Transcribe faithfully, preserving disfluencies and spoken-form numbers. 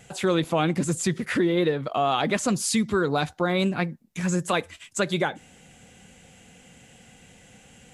That's really fun because it's super creative. Uh, I guess I'm super left brain. I because it's like it's like you got